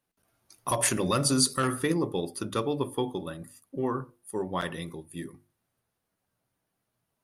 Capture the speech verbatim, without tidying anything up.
Optional lenses are available to double the focal length or for wide-angle view.